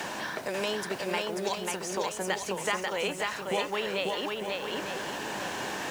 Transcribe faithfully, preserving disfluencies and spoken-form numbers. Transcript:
It means we can make lots of sauce, and that's exactly what we need.